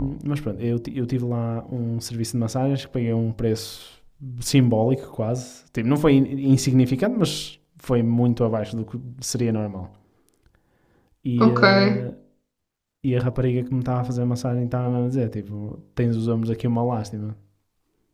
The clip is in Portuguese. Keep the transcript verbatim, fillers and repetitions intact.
Mas pronto, eu, eu tive lá um serviço de massagens que paguei um preço simbólico quase. Tipo, não foi insignificante, mas foi muito abaixo do que seria normal. E, Ok. uh, e a rapariga que me estava a fazer a massagem estava a dizer, tipo, tens os ombros aqui uma lástima.